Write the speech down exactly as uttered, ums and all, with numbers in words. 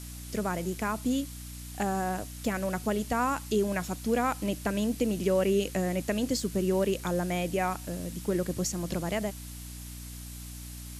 trovare dei capi eh, che hanno una qualità e una fattura nettamente migliori, eh, nettamente superiori alla media eh, di quello che possiamo trovare adesso.